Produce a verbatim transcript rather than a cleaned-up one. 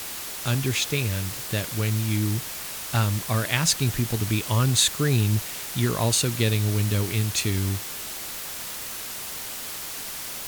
understand that when you um, are asking people to be on screen, you're also getting a window into